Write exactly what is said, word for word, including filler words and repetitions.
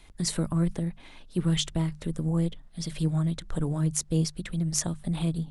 As for Arthur, he rushed back through the wood, as if he wanted to put a wide space between himself and Hetty.